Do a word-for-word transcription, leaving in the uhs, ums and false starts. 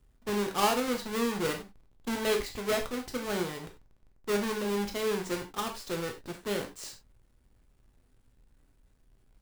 When an otter is wounded, he makes directly to land, where he maintains an obstinate defense.